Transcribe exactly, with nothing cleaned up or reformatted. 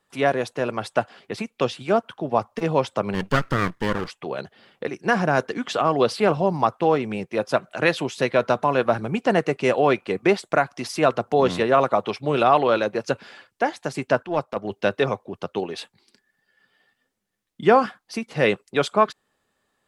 järjestelmästä, ja sitten olisi jatkuva tehostaminen dataan perustuen. Eli nähdään, että yksi alue, siellä homma toimii, tiedätkö, resursseja käytetään paljon vähemmän, mitä ne tekee oikein, best practice sieltä pois mm. ja jalkautus muille alueille, ja tiedätkö, tästä sitä tuottavuutta ja tehokkuutta tulisi. Ja sitten hei, jos kaksi